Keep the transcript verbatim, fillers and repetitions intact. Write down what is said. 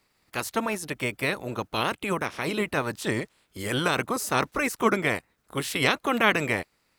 Customised கேக்க உங்க பார்ட்டியோட ஹைலைட்டா வச்சு எல்லாருக்கும் சர்ப்ரைஸ் கொடுங்க. குஷியா கொண்டாடுங்க.